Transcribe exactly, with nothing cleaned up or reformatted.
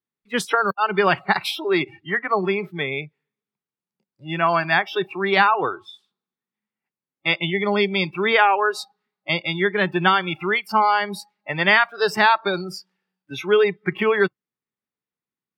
You just turn around and be like, actually, you're going to leave me, you know, in actually three hours. And, and you're going to leave me in three hours, and, and you're going to deny me three times. And then after this happens, this really peculiar